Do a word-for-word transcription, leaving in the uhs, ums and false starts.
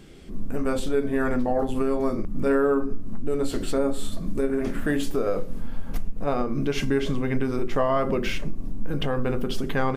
invested in here and in Bartlesville, and they're doing a success. They've increased the um, distributions we can do to the tribe, which in turn benefits the county.